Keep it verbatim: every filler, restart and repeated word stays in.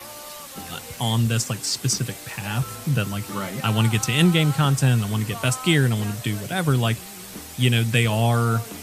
on this like specific path that like right. I want to get to in-game content, I want to get best gear, and I want to do whatever. Like, you know, they are